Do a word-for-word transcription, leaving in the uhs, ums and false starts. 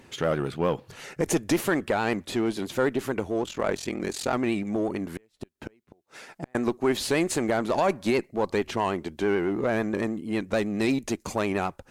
Australia as well. It's a different game too, isn't it? It's very different to horse racing. There's so many more invested people. And look, we've seen some games. I get what they're trying to do, and, and you know, they need to clean up